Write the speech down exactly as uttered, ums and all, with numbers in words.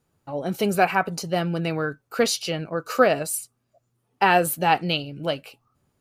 and things that happened to them when they were Christian or Chris as that name. Like